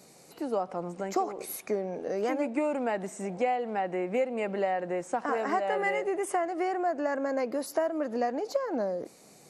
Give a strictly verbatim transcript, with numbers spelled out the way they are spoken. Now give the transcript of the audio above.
Küsküz o atanızdan? Çok küskün. Yani çünki görmədi sizi, gəlmədi, verməyə bilərdi, saxlaya bilərdi. Hətta mənə dedi, səni vermədilər mənə, göstərmirdilər. Necə?